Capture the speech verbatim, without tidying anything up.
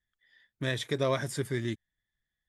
ماشي كده، واحد صفر ليك.